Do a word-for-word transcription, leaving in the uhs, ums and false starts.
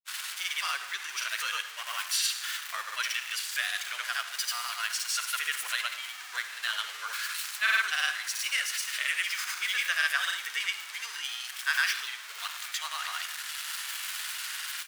Yeah, I really wish I could, but our budget is fat. We don't have the time to substitute what I need right now, or whatever that reason is. And if you create that value that they really actually want to buy,